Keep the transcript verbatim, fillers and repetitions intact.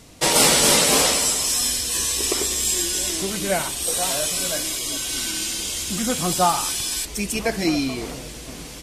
是不是？你这长沙，飞机都可以。